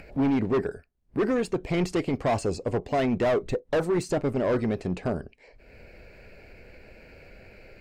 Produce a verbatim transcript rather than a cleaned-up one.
We need rigor. Rigor is the painstaking process of applying doubt to every step of an argument in turn.